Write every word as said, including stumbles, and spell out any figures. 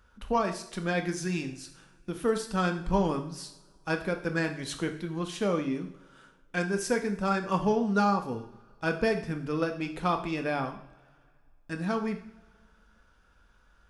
twice to magazines. The first time poems, I've got the manuscript and will show you, and the second time a whole novel. I begged him to let me copy it out. And how we